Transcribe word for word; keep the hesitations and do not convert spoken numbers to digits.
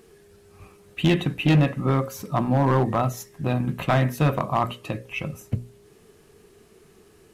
Peer-to-peer networks are more robust than client-server architectures.